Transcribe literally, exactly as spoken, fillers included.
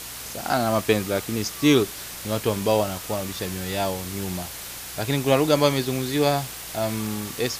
sana mapenzi, lakini still ni watu ambao wanakuwa wanarudisha mioyo yao nyuma. Lakini kuna lugha ambayo imezungumziwa um, S